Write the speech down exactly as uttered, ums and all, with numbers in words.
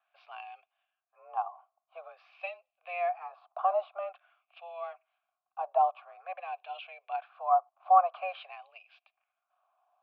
Slam. No. He was sent there as punishment for adultery. Maybe not adultery, but for fornication at least.